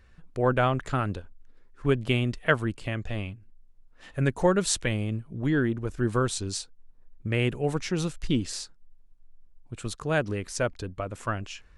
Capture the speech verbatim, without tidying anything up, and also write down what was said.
bore down Conde, who had gained every campaign, and the court of Spain, wearied with reverses, made overtures of peace, which was gladly accepted by the French.